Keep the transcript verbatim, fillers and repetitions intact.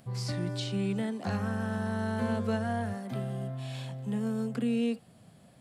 suci nan abadi negeri